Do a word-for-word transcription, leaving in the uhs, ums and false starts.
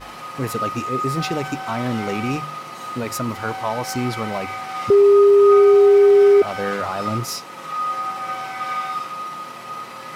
what is it, like, the, isn't she like the Iron Lady? Like, some of her policies were like other islands.